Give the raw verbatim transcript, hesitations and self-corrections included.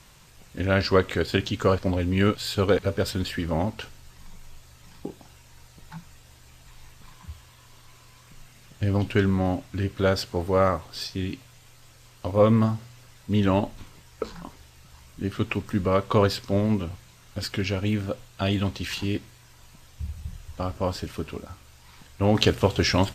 Et là, je vois que celle qui correspondrait le mieux serait la personne suivante. Éventuellement, les places pour voir si Rome, Milan, les photos plus bas correspondent à ce que j'arrive à identifier par rapport à cette photo-là. Donc, il y a de fortes chances